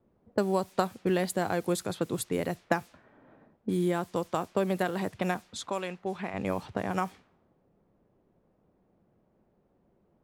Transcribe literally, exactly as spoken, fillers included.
vuotta yleistä ja aikuiskasvatustiedettä ja tota, toimin tällä hetkellä SKOLin puheenjohtajana.